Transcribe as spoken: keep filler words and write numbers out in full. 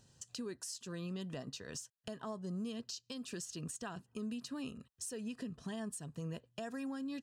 to extreme adventures and all the niche, interesting stuff in between, so you can plan something that everyone you're